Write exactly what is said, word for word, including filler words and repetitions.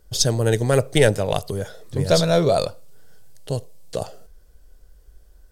semmoinen, niin kuin mä en ole pienten latuja. Sun pitää mennä yöllä. Totta.